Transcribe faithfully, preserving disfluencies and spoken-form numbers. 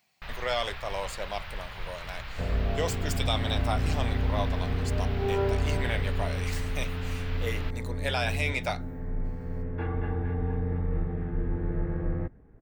niin kuin reaalitalous ja markkinan koko ja näin. Jos pystytään menemään ihan niin kuin rautalangasta, että ihminen, joka ei, ei, ei niin kuin elä ja hengitä